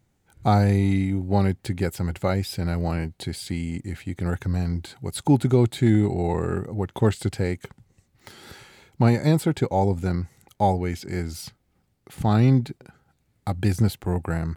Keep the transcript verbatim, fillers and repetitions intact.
I wanted to get some advice, and I wanted to see if you can recommend what school to go to or what course to take. My answer to all of them always is find a business program